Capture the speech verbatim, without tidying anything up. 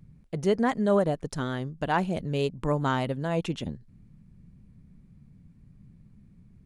I did not know it at the time, but I had made bromide of nitrogen.